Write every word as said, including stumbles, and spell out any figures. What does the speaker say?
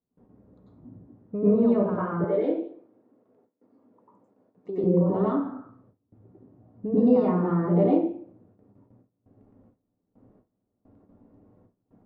mio padre, virgola, mia madre,